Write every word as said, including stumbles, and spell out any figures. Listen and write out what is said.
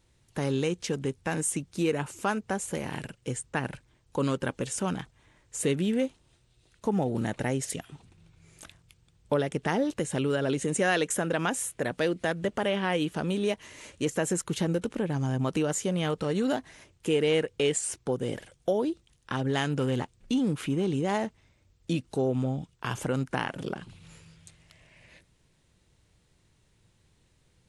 hasta el hecho de tan siquiera fantasear estar con otra persona se vive como una traición. Hola, ¿qué tal? Te saluda la licenciada Alexandra Mas, terapeuta de pareja y familia, y estás escuchando tu programa de motivación y autoayuda, Querer es Poder. Hoy hablando de la infidelidad y cómo afrontarla.